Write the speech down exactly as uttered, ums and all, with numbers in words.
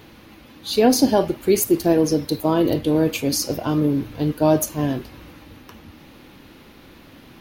She also held the priestly titles of Divine Adoratrice of Amun and God's Hand.